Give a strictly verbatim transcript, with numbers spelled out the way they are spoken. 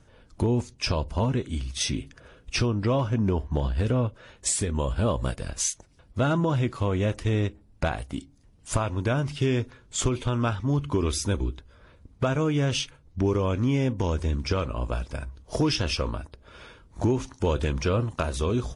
گفت چاپار ایلچی، چون راه نه ماهه را سه ماهه آمده است. و اما حکایت بعدی. فرمودند که سلطان محمود گرسنه بود، برایش برانی بادمجان آوردند. خوشش آمد، گفت بادمجان غذای